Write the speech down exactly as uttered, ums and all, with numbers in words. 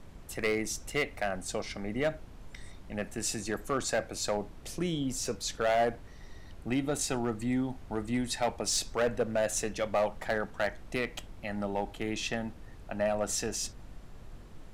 today's tick on social media. And if this is your first episode, please subscribe. Leave us a review. Reviews help us spread the message about chiropractic and the location analysis